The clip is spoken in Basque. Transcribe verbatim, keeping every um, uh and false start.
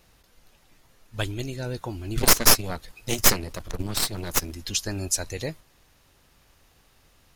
Baimenik gabeko manifestazioak deitzen eta promozionatzen dituztenentzat ere?